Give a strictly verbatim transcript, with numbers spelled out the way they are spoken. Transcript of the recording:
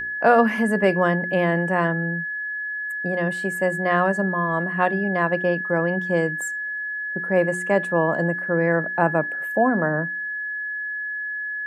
oh, is a big one. And, um, you know, she says, now as a mom, how do you navigate growing kids who crave a schedule in the career of, of a performer